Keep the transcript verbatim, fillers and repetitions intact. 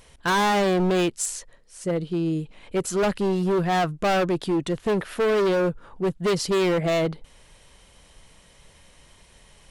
"Aye, mates," said he, "it's lucky you have barbecue to think for you with this here head."